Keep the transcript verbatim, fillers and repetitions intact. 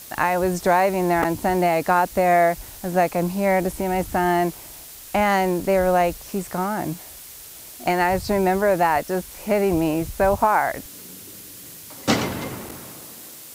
I was driving there on Sunday. I got there. I was like, I'm here to see my son. And they were like, he's gone. And I just remember that just hitting me so hard.